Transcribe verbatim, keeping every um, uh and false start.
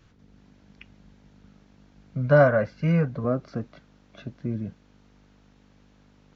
да, Россия двадцать четыре.